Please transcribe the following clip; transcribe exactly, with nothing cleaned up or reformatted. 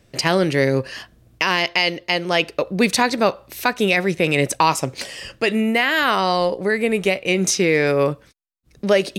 Tell Andrew. Uh, and, and like, we've talked about fucking everything and it's awesome. But now we're going to get into like